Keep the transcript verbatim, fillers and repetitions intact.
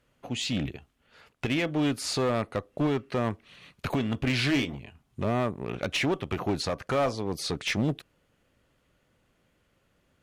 усилия. Требуется какое-то такое напряжение. Да? От чего-то приходится отказываться, к чему-то